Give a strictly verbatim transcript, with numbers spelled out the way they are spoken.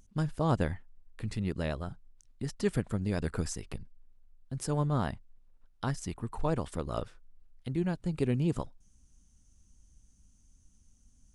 "My father," continued Layelah, "is different from the other Kosekin, and so am I. I seek requital for love, and do not think it an evil."